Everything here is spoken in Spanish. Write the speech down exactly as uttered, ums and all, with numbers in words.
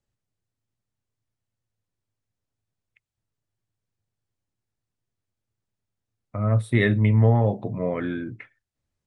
Ah, sí, el mismo como el,